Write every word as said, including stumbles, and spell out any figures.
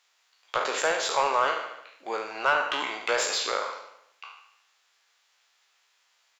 But the fans online will not do invest as well.